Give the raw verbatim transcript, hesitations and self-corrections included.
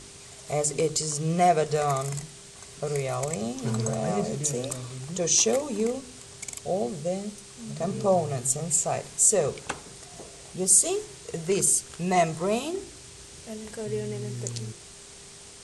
as it is never done really in reality, to show you all the components inside. So, you see this membrane